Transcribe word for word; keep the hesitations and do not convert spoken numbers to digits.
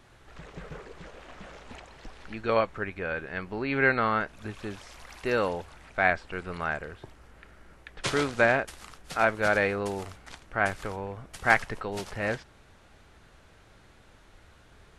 you go up pretty good. And believe it or not, this is still faster than ladders. To prove that, I've got a little practical practical test.